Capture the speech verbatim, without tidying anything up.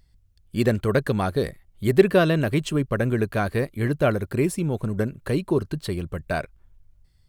இதன் தொடக்கமாக எதிர்கால நகைச்சுவைப் படங்களுக்காக எழுத்தாளர் கிரேஸி மோகனுடன் கைகோர்த்துச் செயல்பட்டார்.